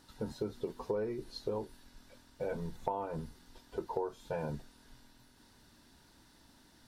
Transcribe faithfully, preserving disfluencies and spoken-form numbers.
consist of clay, silt, and fine to coarse sand.